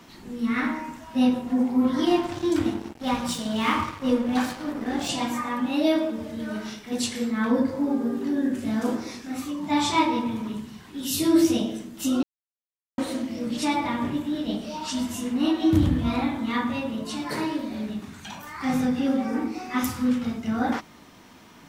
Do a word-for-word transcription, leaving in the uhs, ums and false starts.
Ea de bucurie pline, de aceea te iubesc cu tot și asta mereu cu tine, căci când aud cuvântul tău, mă simt așa de bine. Iisuse, ține sub dulcea ta privire și ține inimioara mea pe vecea ta iubire. Ca să fiu bun, ascultător,